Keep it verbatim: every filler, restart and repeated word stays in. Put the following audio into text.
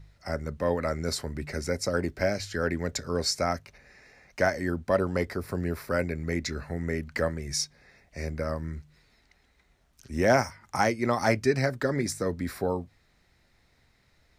on the boat on this one because that's already passed. You already went to Earl Stock, got your butter maker from your friend, and made your homemade gummies. And um, yeah, I you know I did have gummies though before